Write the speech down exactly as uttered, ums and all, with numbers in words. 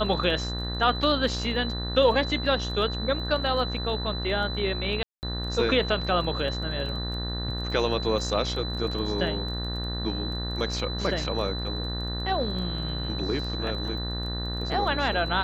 morresse. Estava toda decidida, todo, o resto dos episódios todos, mesmo quando ela ficou contente e amiga, Sim. eu queria tanto que ela morresse, não é mesmo? Porque ela matou a Sasha dentro do... Sim. do como é que se chama? Como é que se chama aquela... É um... Um blip, não é? Blip. É um, não era nada.